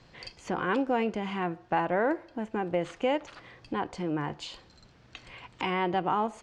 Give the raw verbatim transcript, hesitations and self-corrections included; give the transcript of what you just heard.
So I'm going to have butter with my biscuit, not too much. And I've also